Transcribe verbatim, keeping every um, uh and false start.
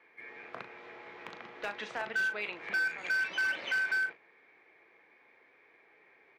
Doctor Savage is waiting for you.